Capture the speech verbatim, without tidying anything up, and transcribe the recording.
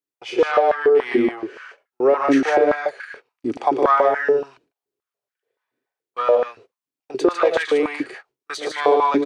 shower? Do you run on track? Do you pump iron? Well, until next week, Mister Mohawk.